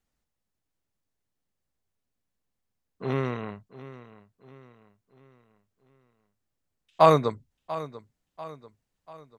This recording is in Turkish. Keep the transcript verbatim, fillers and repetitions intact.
Hmm, hmm, hmm, hmm, hmm. Anladım. Anladım. Anladım. Anladım.